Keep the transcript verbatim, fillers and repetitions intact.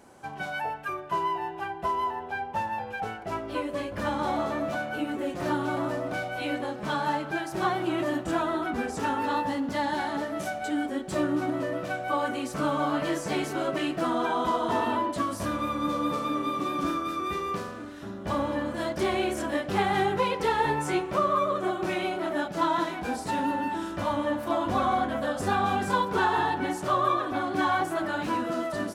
Here they come, here they come, hear the pipers pipe, hear the drummers drum up and dance to the tune, for these glorious days will be gone too soon. Oh, the days of the carry dancing, oh, the ring of the piper's tune, oh, for one of those hours of gladness gone, alas, like our youth too